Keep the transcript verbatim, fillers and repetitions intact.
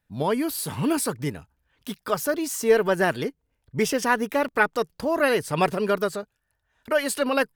म यो सहन सक्दिनँ कि कसरी सेयर बजारले विशेषाधिकार प्राप्त थोरैलाई समर्थन गर्दछ र यसले मलाई